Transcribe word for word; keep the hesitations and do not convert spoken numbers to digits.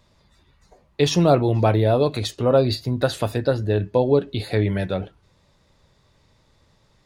Es un álbum variado que explora distintas facetas del power y heavy metal.